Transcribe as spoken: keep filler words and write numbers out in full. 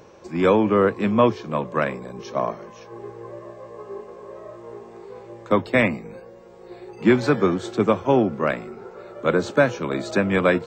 the older emotional brain in charge. Cocaine gives a boost to the whole brain, but especially stimulates